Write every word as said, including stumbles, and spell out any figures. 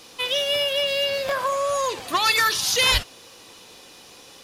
Throw your shit!